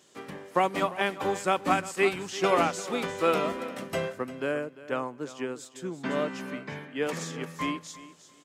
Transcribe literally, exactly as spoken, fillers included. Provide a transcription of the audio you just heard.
From your ankles up, I'd say you sure are sweet, but from there down, there's just too much feet. Yes, your feet